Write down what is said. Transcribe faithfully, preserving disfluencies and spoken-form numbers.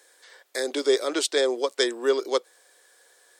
And do they understand what they really what